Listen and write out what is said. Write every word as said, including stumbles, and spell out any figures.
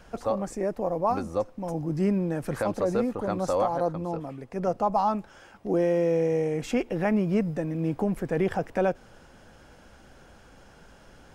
خماسيات ورا بعض بالزبط. موجودين في الفتره دي كنا استعرضناهم قبل كده طبعا، وشيء غني جدا ان يكون في تاريخك ثلاث